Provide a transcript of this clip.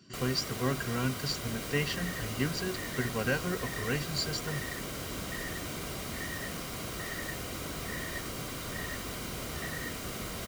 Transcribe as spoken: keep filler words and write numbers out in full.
Ways to work around this limitation and use it with whatever operation system.